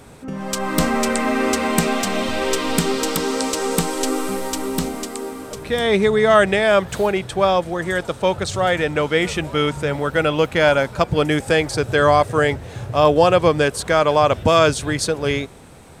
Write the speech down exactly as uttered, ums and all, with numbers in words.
Okay, here we are, NAMM twenty twelve. We're here at the Focusrite and Novation booth, and we're going to look at a couple of new things that they're offering. Uh, one of them that's got a lot of buzz recently